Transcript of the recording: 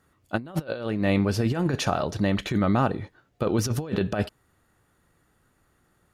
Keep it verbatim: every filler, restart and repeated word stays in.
Another early name was a younger child named Kumamaru, but was avoided by